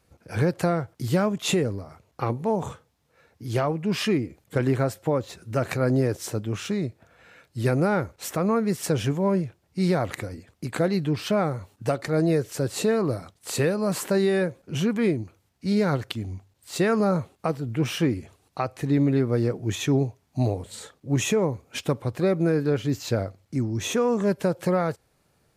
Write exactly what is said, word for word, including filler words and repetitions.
Гэта яў цела, а Бог яў душы. Калі Гасподзь дакранецца душы, яна становіцца жывой і яркай. І калі душа дакранецца цела, цела стае жывым і яркім. Цела ад душы атрымлівае ўсю моц. Усё, што патрэбнае для жыцця. І ўсё гэта траць